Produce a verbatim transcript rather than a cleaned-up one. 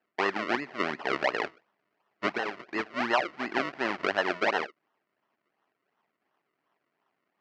or the influencer better. Because if you like the influencer headed better,